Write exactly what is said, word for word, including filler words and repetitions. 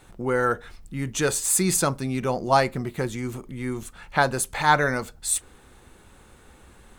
where you just see something you don't like, and because you've you've had this pattern of